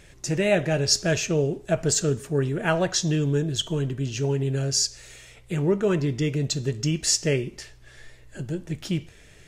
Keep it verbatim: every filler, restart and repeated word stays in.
Today I've got a special episode for you. Alex Newman is going to be joining us, and we're going to dig into the deep state, the, the key